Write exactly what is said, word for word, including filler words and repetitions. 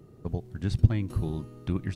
or just plain cool do-it-yourself